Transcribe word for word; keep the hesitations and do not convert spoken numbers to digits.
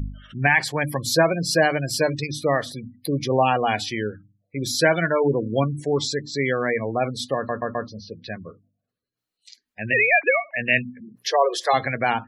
Max went from seven and seven and seventeen starts through, through July last year. He was seven and oh with a one point four six E R A and eleven starts in September. And then, and then Charlie was talking about